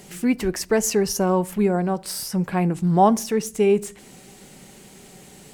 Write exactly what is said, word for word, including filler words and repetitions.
free to express yourself. We are not some kind of monster state.